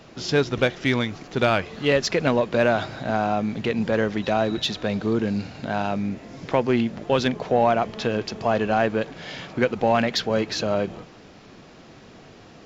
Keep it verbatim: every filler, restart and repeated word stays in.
How's the back feeling today? Yeah, it's getting a lot better, um, getting better every day, which has been good, and um, probably wasn't quite up to, to play today, but we've got the bye next week, so